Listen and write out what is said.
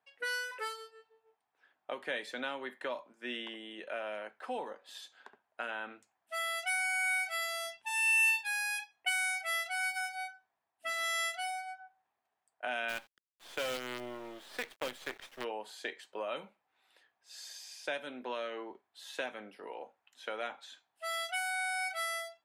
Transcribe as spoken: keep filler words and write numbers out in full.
Okay, so now we've got the uh, chorus. Um, uh, so six blow, six draw, six blow, seven blow, seven draw. So that's